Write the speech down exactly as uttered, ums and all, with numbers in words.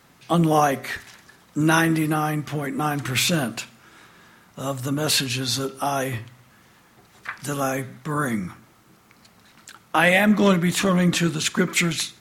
unlike ninety-nine point nine percent of the messages that I that I bring. I am going to be turning to the scriptures